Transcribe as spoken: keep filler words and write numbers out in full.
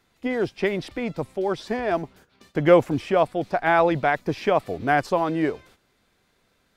gears, change speed to force him to go from shuffle to alley back to shuffle, and that's on you.